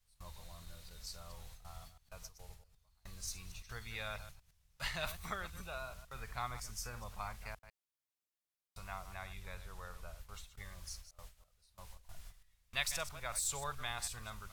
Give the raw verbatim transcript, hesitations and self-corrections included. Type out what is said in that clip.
Smoke Alarm knows it. So uh, that's a little behind the scenes trivia for the for the Comics and Cinema podcast. So now now you guys are aware of that first appearance of uh, the Smoke Alarm. Next up, we got Sword Master number